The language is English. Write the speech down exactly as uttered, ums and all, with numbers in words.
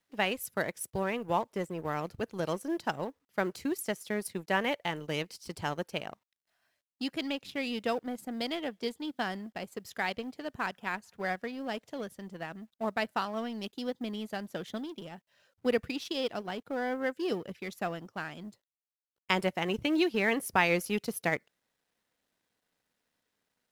Advice for exploring Walt Disney World with littles in tow from two sisters who've done it and lived to tell the tale. You can make sure you don't miss a minute of Disney fun by subscribing to the podcast wherever you like to listen to them, or by following Mickey with Minnie's on social media. Would appreciate a like or a review if you're so inclined. And if anything you hear inspires you to start